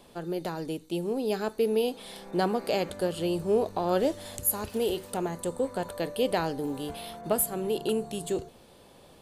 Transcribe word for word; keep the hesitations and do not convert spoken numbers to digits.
और मैं डाल देती हूँ। यहाँ पे मैं नमक ऐड कर रही हूँ और साथ में एक टमाटो को कट करके डाल दूँगी। बस हमने इन चीज़ों